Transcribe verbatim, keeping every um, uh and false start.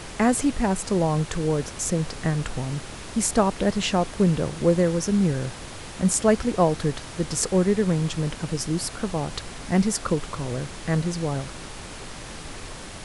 As he passed along towards Saint Antoine, he stopped at a shop window where there was a mirror, and slightly altered the disordered arrangement of his loose cravat, and his coat collar, and his wile.